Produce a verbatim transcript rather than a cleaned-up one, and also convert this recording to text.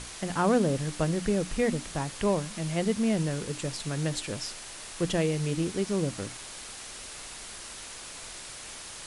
An hour later, Bunderby appeared at the back door and handed me a note addressed to my mistress, which I immediately delivered.